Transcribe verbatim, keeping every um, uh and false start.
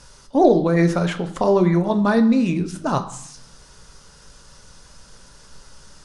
Always I shall follow you on my knees thus.